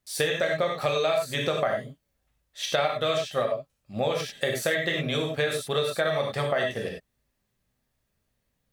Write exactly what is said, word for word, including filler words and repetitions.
ସେ ତାଙ୍କ ଖଲ୍ଲାସ ଗୀତ ପାଇଁ ଷ୍ଟାରଡଷ୍ଟର ମୋଷ୍ଟ ଏକ୍ସାଇଟିଂ ନ୍ୟୁ ଫେସ୍ ପୁରସ୍କାର ମଧ୍ୟ ପାଇଥିଲେ।